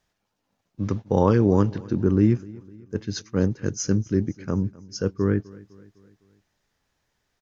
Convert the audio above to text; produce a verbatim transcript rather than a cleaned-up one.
The boy wanted to believe that his friend had simply become separated.